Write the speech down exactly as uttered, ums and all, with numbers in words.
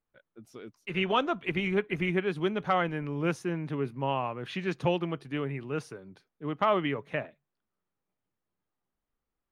It's it's if he won the if he if he could just win the power and then listen to his mom, if she just told him what to do and he listened, it would probably be okay.